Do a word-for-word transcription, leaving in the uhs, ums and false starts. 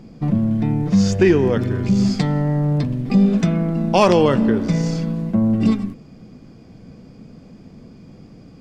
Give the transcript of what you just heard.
steel workers, auto workers,